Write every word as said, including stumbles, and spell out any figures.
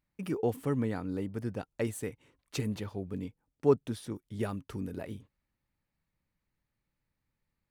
ꯒꯤ ꯑꯣꯐꯔ ꯃꯌꯥꯝ ꯂꯩꯕꯗꯨꯗ ꯑꯩꯁꯦ ꯆꯦꯟꯖꯍꯧꯕꯅꯤ, ꯄꯣꯠꯇꯨꯁꯨ ꯌꯥꯝ ꯊꯨꯅ ꯂꯥꯛꯏ꯫